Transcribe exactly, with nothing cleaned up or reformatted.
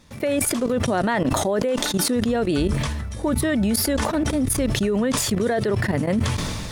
페이스북을 포함한 거대 기술 기업이 호주 뉴스 콘텐츠 비용을 지불하도록 하는